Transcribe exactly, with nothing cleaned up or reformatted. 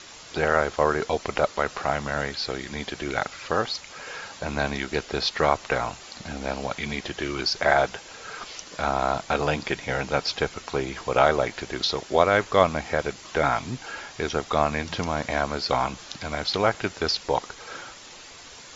There I've already opened up my primary, so you need to do that first, and then you get this drop down, and then what you need to do is add uh, a link in here, and that's typically what I like to do. So what I've gone ahead and done is I've gone into my Amazon and I've selected this book.